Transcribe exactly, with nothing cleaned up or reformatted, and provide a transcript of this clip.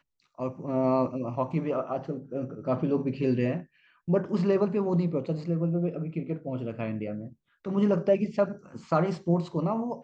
और हॉकी भी आजकल काफी लोग भी खेल रहे हैं, बट उस लेवल पे वो नहीं पहुंचा जिस लेवल पे अभी क्रिकेट पहुंच रखा है इंडिया में। तो मुझे लगता है कि सब सारे स्पोर्ट्स को ना वो